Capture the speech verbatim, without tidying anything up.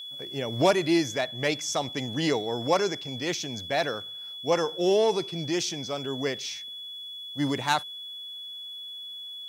you know, what it is that makes something real, or what are the conditions better? What are all the conditions under which we would have